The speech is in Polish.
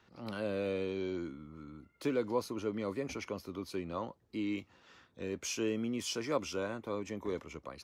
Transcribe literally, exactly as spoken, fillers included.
tyle głosów, żeby miał większość konstytucyjną i przy ministrze Ziobrze, to dziękuję proszę Państwa.